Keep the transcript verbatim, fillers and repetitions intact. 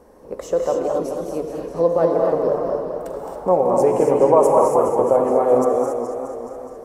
якщо там якісь такі глобальні проблеми. Ну, з якими до вас питання має